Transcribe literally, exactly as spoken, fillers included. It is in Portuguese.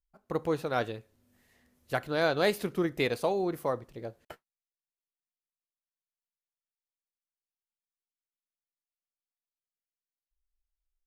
proporcionar já. Já que não é, não é a estrutura inteira, é só o uniforme, tá ligado?